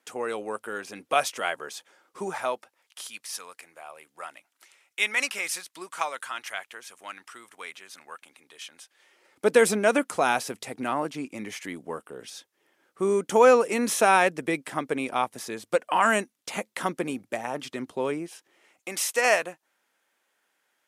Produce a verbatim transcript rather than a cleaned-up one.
janitorial workers, and bus drivers who help keep Silicon Valley running. In many cases, blue-collar contractors have won improved wages and working conditions. But there's another class of technology industry workers who toil inside the big company offices but aren't tech company badged employees. Instead,